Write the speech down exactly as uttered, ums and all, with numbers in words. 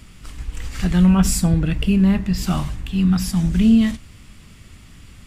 Tá dando uma sombra aqui, né, pessoal? Aqui uma sombrinha.